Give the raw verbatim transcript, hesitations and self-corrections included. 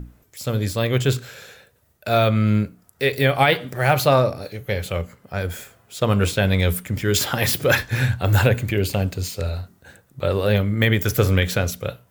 some of these languages. Um, it, you know, I perhaps I'll okay. So I have some understanding of computer science, but I'm not a computer scientist. Uh, but you know, maybe this doesn't make sense. But